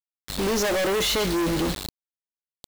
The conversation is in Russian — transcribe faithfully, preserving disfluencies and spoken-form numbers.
Лиза, ворующая деньги.